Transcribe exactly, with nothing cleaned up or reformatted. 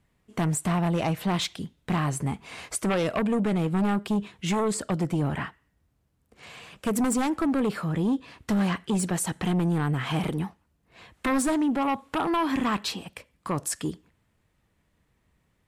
Tam stávali aj fľašky, prázdne, z tvojej obľúbenej voňavky Jules od Diora. Keď sme s Jankom boli chorí, tvoja izba sa premenila na herňu. Po zemi bolo plno hračiek, kocky.